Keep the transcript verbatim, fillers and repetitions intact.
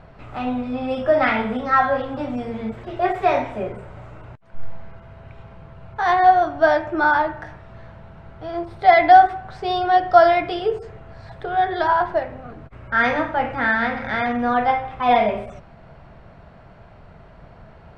and recognizing our individual differences. I have a birthmark. Instead of seeing my qualities, students laugh at me. I am a Pathan. I am not a terrorist.